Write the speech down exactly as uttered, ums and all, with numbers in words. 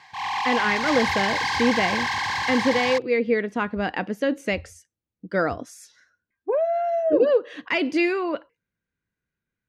And I'm Alyssa, she, they. And today we are here to talk about episode six, Girls. Woo! Woo! I do,